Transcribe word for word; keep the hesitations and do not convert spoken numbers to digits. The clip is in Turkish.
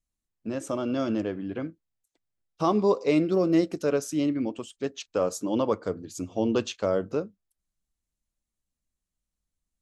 Ne sana ne önerebilirim? Tam bu Enduro Naked arası yeni bir motosiklet çıktı aslında. Ona bakabilirsin. Honda çıkardı.